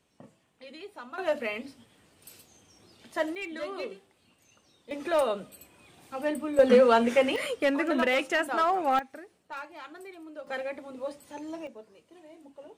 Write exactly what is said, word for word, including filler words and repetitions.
ఇది summer friends, చన్నీళ్ళు ఇంట్లో available లో లేవు, అందుకని ఎందుకు బ్రేక్ చేస్తున్నావు వాటర్ తాగి అన్నం తినే ముందు ఒక అరగంట ముందు పోస్తే చల్లగా అయిపోతుంది. ముక్కలు